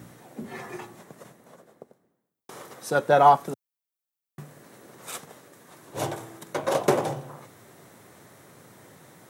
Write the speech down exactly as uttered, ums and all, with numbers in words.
Set that off to the